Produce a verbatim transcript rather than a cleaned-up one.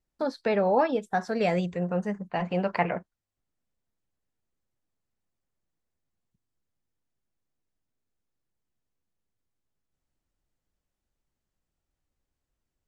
pero hoy está soleadito, entonces está haciendo calor.